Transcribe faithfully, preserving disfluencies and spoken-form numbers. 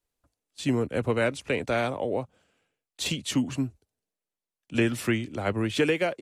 Simon, at på verdensplan, der er der over ti tusind level-free libraries. Jeg lægger